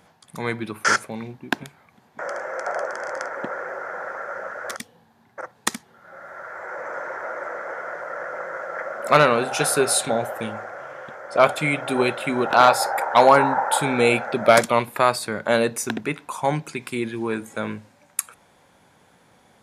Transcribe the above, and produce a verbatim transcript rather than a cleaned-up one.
Or maybe the fourth one will do it. I don't know, it's just a small thing. So after you do it, you would ask, I want to make the background faster, and it's a bit complicated with um,